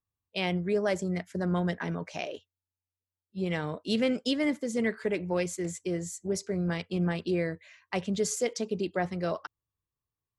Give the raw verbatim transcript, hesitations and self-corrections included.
and realizing that for the moment I'm okay. You know, even, even if this inner critic voice is, is whispering my, in my ear, I can just sit, take a deep breath and go,